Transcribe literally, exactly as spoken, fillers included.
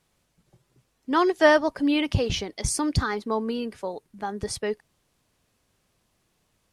Non-verbal communication is sometimes more meaningful than the spoken word.